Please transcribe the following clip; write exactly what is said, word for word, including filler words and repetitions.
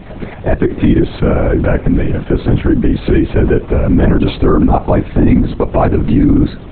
Epictetus, uh, back in the fifth century B C, said that uh, men are disturbed not by things, but by the views